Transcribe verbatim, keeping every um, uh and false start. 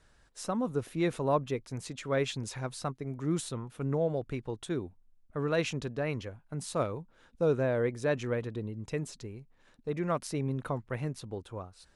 Some of the fearful objects and situations have something gruesome for normal people too, a relation to danger, and so, though they are exaggerated in intensity, they do not seem incomprehensible to us.